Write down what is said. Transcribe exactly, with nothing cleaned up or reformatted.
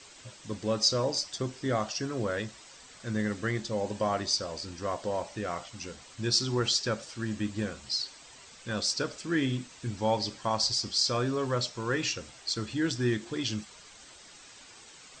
the blood cells took the oxygen away, and they're going to bring it to all the body cells and drop off the oxygen. This is where step three begins. Now, step three involves a process of cellular respiration. So here's the equation.